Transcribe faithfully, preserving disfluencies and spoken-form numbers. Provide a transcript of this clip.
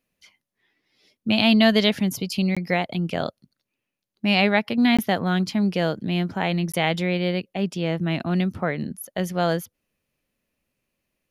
May I know the difference between regret and guilt. May I recognize that long-term guilt may imply an exaggerated idea of my own importance, as well as